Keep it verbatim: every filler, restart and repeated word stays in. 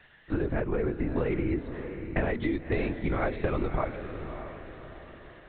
They've had way with these ladies, and I do think, you know, I've said on the podcast